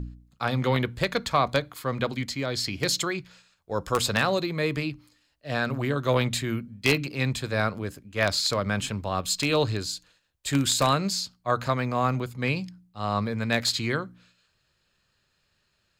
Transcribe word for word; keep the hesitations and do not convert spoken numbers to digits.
I am going to pick a topic from W T I C history or personality maybe, and we are going to dig into that with guests. So I mentioned Bob Steele. His two sons are coming on with me um, in the next year.